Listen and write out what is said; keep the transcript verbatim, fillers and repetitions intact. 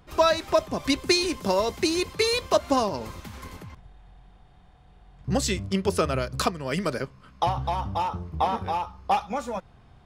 パイパパピピーパピピーパパ。もしインポスターなら噛むのは今だよ。ああああああもしもし。